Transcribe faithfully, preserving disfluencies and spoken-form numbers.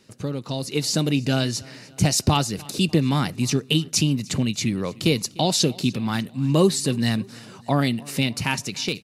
protocols if somebody does test positive. Keep in mind, these are eighteen to twenty-two year old kids. Also keep in mind, most of them are in fantastic shape.